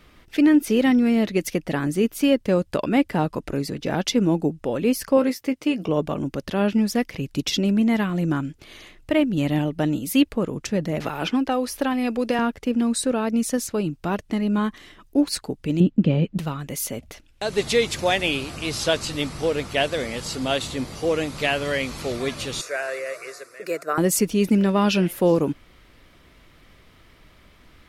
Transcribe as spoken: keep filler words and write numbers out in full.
financiranju energetske tranzicije te o tome kako proizvođači mogu bolje iskoristiti globalnu potražnju za kritičnim mineralima. Premijer Albanizi poručuje da je važno da Australija bude aktivna u suradnji sa svojim partnerima u skupini G dvadeset. The G twenty is such an important gathering. It's the most important gathering for which Australia is a member. G dvadeset je iznimno važan forum